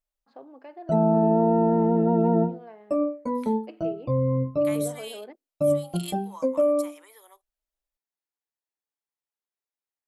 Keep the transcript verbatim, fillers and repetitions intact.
Sống một cách rất là hời hợt và, kiểu như là, ích kỷ ấy, ích Cái kỷ và hời suy hợt ấy. suy nghĩ của bọn trẻ bây giờ nó